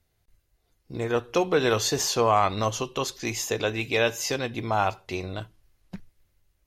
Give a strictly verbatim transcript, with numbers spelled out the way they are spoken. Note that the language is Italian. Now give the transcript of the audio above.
Nell'ottobre dello stesso anno sottoscrisse la Dichiarazione di Martin.